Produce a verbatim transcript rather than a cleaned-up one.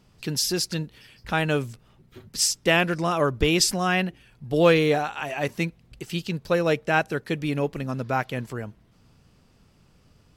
consistent kind of standard line or baseline, boy, I, I think if he can play like that, there could be an opening on the back end for him.